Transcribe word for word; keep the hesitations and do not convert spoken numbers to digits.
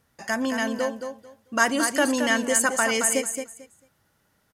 caminando, varios caminantes aparecen